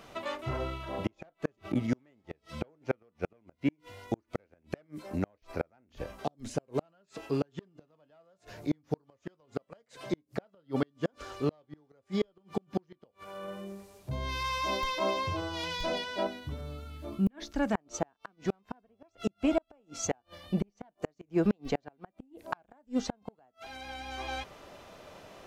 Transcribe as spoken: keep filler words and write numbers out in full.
Dissabtes i diumenges d'onze a dotze del matí us presentem Nostra Dansa. Amb sardanes, l'agenda de ballades, informació dels aplecs i cada diumenge la biografia d'un compositor. Nostra Dansa amb Joan Fàbregas i Pere Païssa. Dissabtes i diumenges al matí a Ràdio Sant Cugat.